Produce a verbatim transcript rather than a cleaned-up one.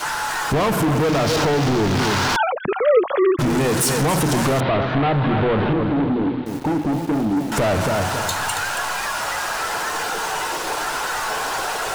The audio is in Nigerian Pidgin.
One footballer scored goal. Net. One photographer snapped the ball. Guys, guys.